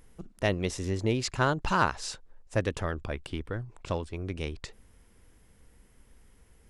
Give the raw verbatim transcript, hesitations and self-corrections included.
"Then missus's niece can't pass," said the turnpike keeper, closing the gate.